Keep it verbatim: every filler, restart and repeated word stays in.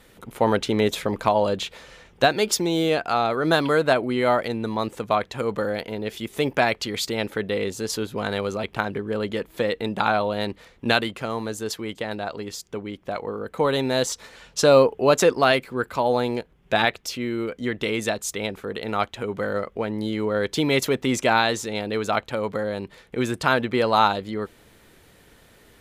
former teammates from college. That makes me uh, remember that we are in the month of October, and if you think back to your Stanford days, this was when it was like time to really get fit and dial in. Nutty Comb is this weekend, at least the week that we're recording this. So what's it like recalling back to your days at Stanford in October when you were teammates with these guys and it was October and it was the time to be alive? You were